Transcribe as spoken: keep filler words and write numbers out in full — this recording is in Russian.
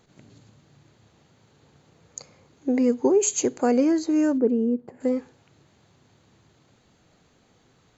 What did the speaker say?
бегущий по лезвию бритвы